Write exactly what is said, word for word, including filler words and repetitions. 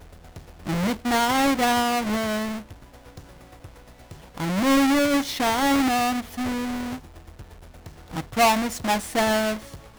the midnight hour. I know you'll shine on through. I promise myself